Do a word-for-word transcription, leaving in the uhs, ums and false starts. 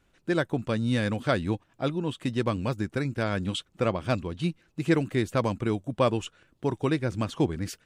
de la compañía en Ohio, algunos que llevan más de treinta años trabajando allí, dijeron que estaban preocupados por colegas más jóvenes